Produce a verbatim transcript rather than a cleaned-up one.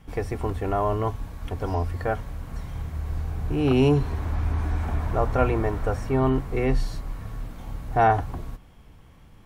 que si funcionaba o no. Ahorita me voy a fijar. Y la otra alimentación es ah,